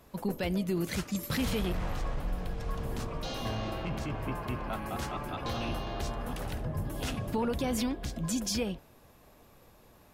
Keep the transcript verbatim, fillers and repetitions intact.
En compagnie de votre équipe préférée. Pour l'occasion, D J.